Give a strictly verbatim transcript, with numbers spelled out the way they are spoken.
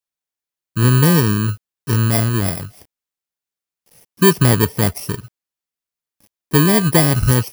Remain in my love. Here's my reflection. The love God has